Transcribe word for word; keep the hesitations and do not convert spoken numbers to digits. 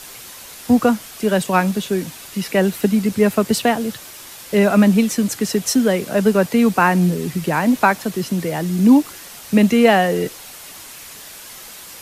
booker de restaurantbesøg, de skal, fordi det bliver for besværligt. Og man hele tiden skal sætte tid af. Og jeg ved godt, det er jo bare en hygiejnefaktor, det er sådan, det er lige nu. Men det er